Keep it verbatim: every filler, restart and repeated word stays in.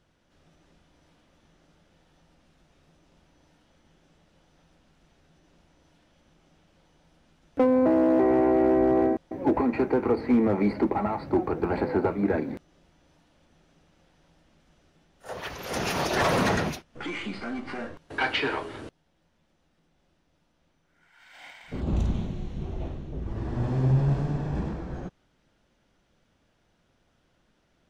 Ukončete prosím výstup a nástup, dveře se zavírají. Příští stanice Kačerov.